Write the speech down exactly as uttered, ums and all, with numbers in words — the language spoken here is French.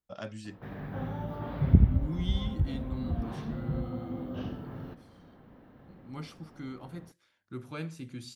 Abusé. Oui et non, parce que moi je trouve qu'en fait, le problème c'est que